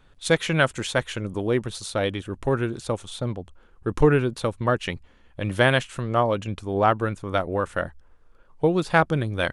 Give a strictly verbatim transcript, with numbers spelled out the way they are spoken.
Section after section of the labor societies reported itself assembled, reported itself marching, and vanished from knowledge into the labyrinth of that warfare. What was happening there?